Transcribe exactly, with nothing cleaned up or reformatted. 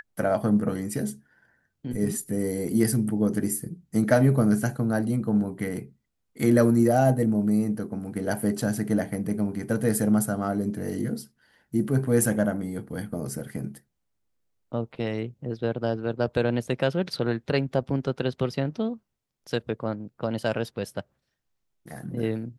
trabajo en provincias, Ujú. este, y es un poco triste. En cambio, cuando estás con alguien como que en la unidad del momento, como que la fecha hace que la gente como que trate de ser más amable entre ellos, y pues puedes sacar amigos, puedes conocer gente. Ok, es verdad, es verdad, pero en este caso el, solo el treinta punto tres por ciento se fue con, con esa respuesta. Anda. Em,